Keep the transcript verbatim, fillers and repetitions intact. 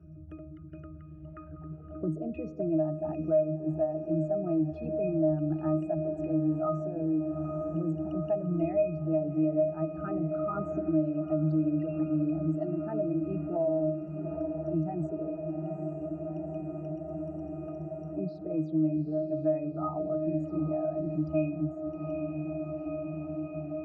What's interesting about that growth is that in some ways keeping them as separate spaces also was kind of married to the idea that I kind of constantly am doing different mediums and kind of an equal intensity. Each space remains a, a very raw working studio and contains